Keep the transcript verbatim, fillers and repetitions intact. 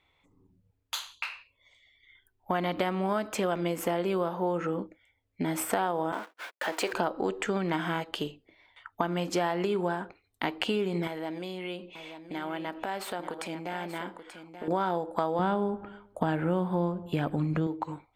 Wanadamu wote wamezaliwa huru na sawa katika utu na haki. Wamejaliwa akili na dhamiri na wanapaswa kutendana wao kwa wao kwa roho ya undugu.